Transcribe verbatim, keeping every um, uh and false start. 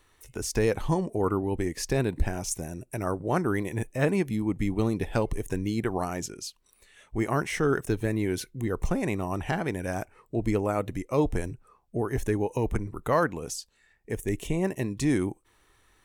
The stay-at-home order will be extended past then, and are wondering if any of you would be willing to help if the need arises. We aren't sure if the venues we are planning on having it at will be allowed to be open, or if they will open regardless. If they can and do,